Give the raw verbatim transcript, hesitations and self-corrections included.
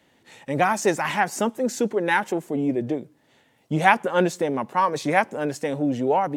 And God says, I have something supernatural for you to do. You have to understand my promise. You have to understand whose you are.